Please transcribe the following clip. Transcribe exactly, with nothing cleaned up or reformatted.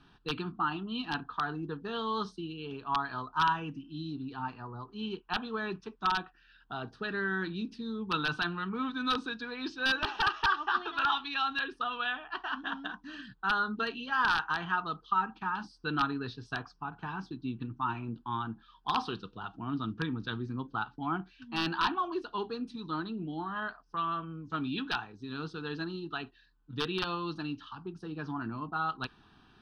They can find me at Carly DeVille, C A R L I D E V I L L E, everywhere, TikTok, uh, Twitter, YouTube, unless I'm removed in those situations. But I'll be on there somewhere. Mm-hmm. um, but yeah, I have a podcast, the Naughtylicious Sex Podcast, which you can find on all sorts of platforms, on pretty much every single platform. Mm-hmm. And I'm always open to learning more from from you guys, you know, so if there's any like videos, any topics that you guys want to know about, like